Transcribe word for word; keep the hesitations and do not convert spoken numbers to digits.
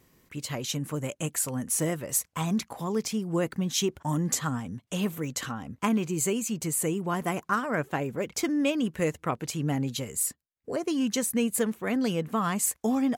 reputation for their excellent service and quality workmanship on time, every time. And it is easy to see why they are a favourite to many Perth property managers. Whether you just need some friendly advice or an